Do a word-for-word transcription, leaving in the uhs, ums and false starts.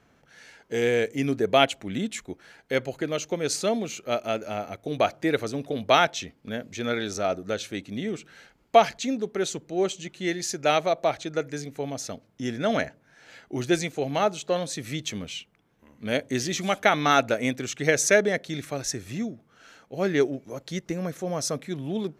É, e no debate político, é porque nós começamos a, a, a combater, a fazer um combate, né, generalizado das fake news, partindo do pressuposto de que ele se dava a partir da desinformação. E ele não é. Os desinformados tornam-se vítimas, né? Existe uma camada entre os que recebem aquilo e falam, você viu? Olha, o, aqui tem uma informação que o Lula